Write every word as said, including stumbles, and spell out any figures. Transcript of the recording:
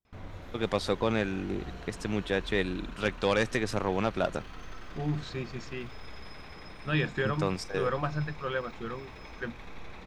Lo que pasó con el, este muchacho, el rector este que se robó una plata. Uf, sí, sí, sí. No, y estuvieron, Entonces, tuvieron bastantes problemas, tuvieron